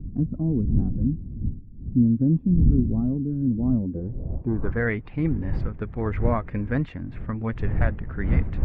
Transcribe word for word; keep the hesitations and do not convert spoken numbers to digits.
As always happened, the invention grew wilder and wilder through the very tameness of the bourgeois conventions from which it had to create.